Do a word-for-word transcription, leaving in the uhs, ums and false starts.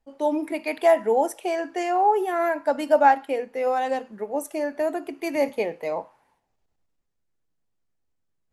तुम क्रिकेट क्या रोज खेलते हो या कभी कभार खेलते हो? और अगर रोज खेलते हो तो कितनी देर खेलते हो?